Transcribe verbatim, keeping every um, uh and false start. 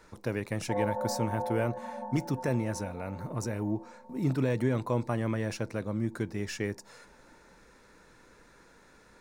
A tevékenységének köszönhetően mit tud tenni ez ellen az é u? Indul egy olyan kampány, amely esetleg a működését